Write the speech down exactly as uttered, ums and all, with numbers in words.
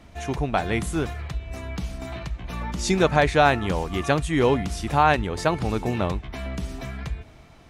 触控板类似。新的拍摄按钮也将具有与其他按钮相同的功能。